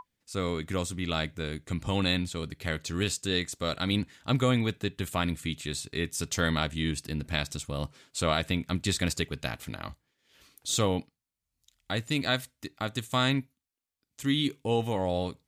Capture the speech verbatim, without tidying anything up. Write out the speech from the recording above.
So it could also be like the components or the characteristics. But I mean, I'm going with the defining features. It's a term I've used in the past as well. So I think I'm just going to stick with that for now. So I think I've I've defined three overall